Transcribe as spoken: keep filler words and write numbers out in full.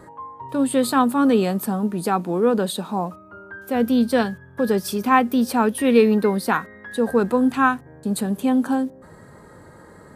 洞穴上方的岩层比较薄弱的时候，在地震或者其他地壳剧烈运动下就会崩塌，形成天坑。